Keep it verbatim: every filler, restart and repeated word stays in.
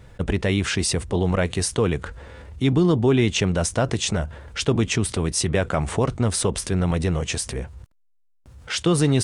на притаившийся в полумраке столик, и было более чем достаточно, чтобы чувствовать себя комфортно в собственном одиночестве. Что занесло